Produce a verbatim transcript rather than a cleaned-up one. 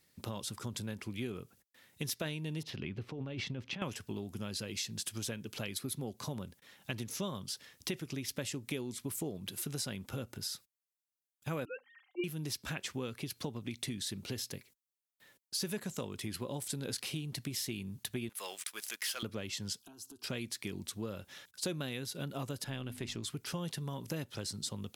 parts of continental Europe. In Spain and Italy, the formation of charitable organisations to present the plays was more common, and in France, typically special guilds were formed for the same purpose. However, even this patchwork is probably too simplistic. Civic authorities were often as keen to be seen to be involved with the celebrations as the trades guilds were, so mayors and other town officials would try to mark their presence on the